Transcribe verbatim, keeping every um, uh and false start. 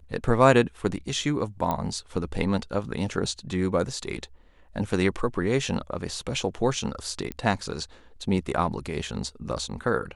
It provided for the issue of bonds for the payment of the interest due by the state and for the appropriation of a special portion of state taxes to meet the obligations thus incurred.